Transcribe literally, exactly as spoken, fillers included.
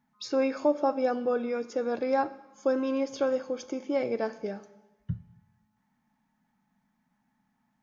Su hijo Fabián Bolio Echeverría fue ministro de Justicia y Gracia.